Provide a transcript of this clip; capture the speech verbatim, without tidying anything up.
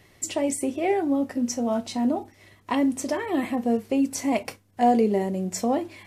It's Tracy here and welcome to our channel. And today I have a VTech early learning toy,